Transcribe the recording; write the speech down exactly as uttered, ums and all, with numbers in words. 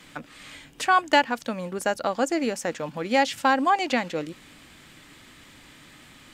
ترامپ در هفتمین روز از آغاز ریاست جمهوریش فرمان جنجالی